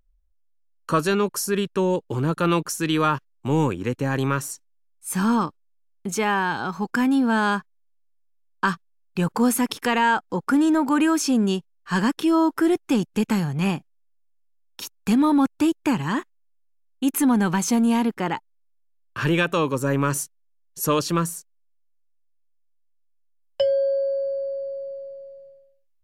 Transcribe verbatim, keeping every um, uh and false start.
風邪の薬とお腹の薬はもう入れてあります。そう。じゃあ他には、あ、旅行先からお国のご両親にはがきを送るって言ってたよね。切手も持って行ったら？いつもの場所にあるから。ありがとうございます。そうします。